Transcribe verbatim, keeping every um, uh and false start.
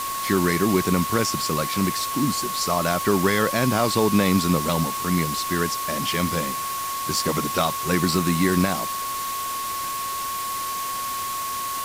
Curator with an impressive selection of exclusive, sought-after, rare, and household names in the realm of premium spirits and champagne. Discover the top flavors of the year now.